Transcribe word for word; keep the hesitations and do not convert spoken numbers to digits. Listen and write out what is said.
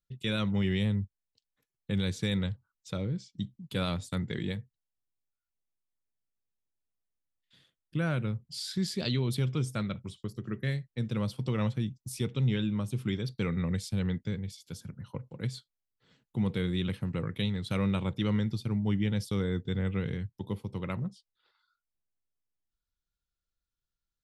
Y queda muy bien en la escena, ¿sabes? Y queda bastante bien. Claro, sí, sí, hay un cierto estándar, por supuesto. Creo que entre más fotogramas hay cierto nivel más de fluidez, pero no necesariamente necesita ser mejor por eso. Como te di el ejemplo de Arcane, usaron narrativamente, usaron muy bien esto de tener eh, pocos fotogramas.